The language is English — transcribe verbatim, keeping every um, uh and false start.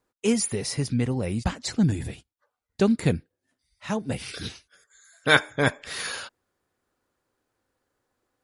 Is this his middle-aged bachelor movie? Duncan, help me.